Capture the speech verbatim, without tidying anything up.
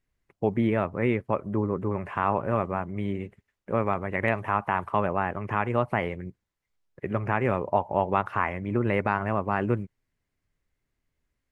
โฮบี้ก็แบบเอ้ยพอดูดูรองเท้าแล้วแบบว่ามีก็แบบว่าอยากได้รองเท้าตามเขาแบบว่ารองเท้าที่เขาใส่มันรองเท้าที่แบบออกออกวางขายมันมีรุ่นอะไรบ้างแล้วแบบว่ารุ่น